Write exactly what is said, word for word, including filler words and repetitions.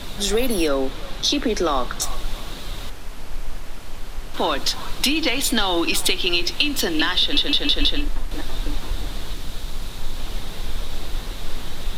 Radio. Keep it locked. Port. D J Snow is taking it international.